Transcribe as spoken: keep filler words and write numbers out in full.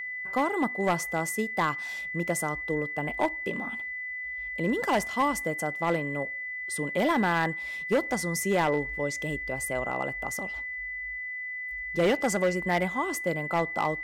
Karma kuvastaa sitä, mitä sä oot tullut tänne oppimaan. Eli minkälaiset haasteet sä oot valinnut sun elämään, jotta sun sielu voisi kehittyä seuraavalle tasolle. Ja jotta sä voisit näiden haasteiden kautta auttaa